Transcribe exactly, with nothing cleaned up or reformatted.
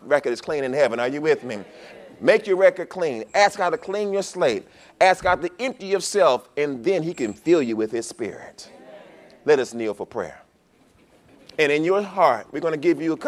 record is clean in heaven. Are you with me? Make your record clean. Ask God to clean your slate. Ask God to empty yourself, and then he can fill you with his spirit. Let us kneel for prayer. And in your heart, we're going to give you a